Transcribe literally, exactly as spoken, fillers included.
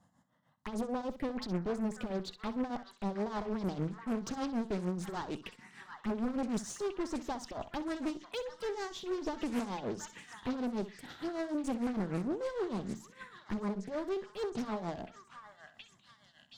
As a life coach and business coach, I've met a lot of women who tell me things like, I want to be super successful. I want to be internationally recognized. I want to make tons of money, millions. I want to build an empire.